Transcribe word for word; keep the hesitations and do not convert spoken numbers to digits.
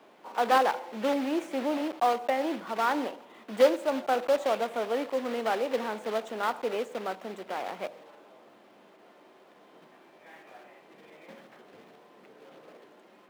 अदाला, डोंगरी, सिगुनी और पैनी भवान में जनसंपर्क कर चौदह फरवरी को होने वाले विधानसभा चुनाव के लिए समर्थन जुटाया है।